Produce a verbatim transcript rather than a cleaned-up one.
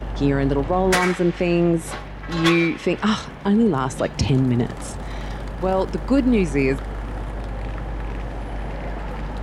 gear and little roll-ons and things, you think, oh, only lasts like ten minutes. Well, the good news is